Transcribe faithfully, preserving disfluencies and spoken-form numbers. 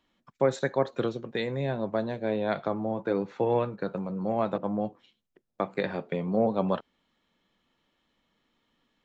Voice recorder seperti ini anggapannya kayak kamu telepon ke temenmu atau kamu pakai H P-mu, kamu